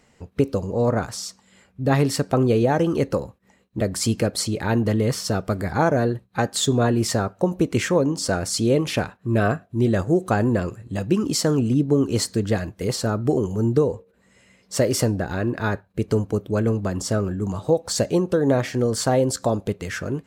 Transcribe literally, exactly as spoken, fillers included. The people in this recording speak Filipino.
pitong oras. Dahil sa pangyayaring ito, nagsikap si Andales sa pag-aaral at sumali sa kompetisyon sa siyensya na nilahukan ng labing isang libong estudyante sa buong mundo. Sa isandaan at pitumput walong bansang lumahok sa International Science Competition,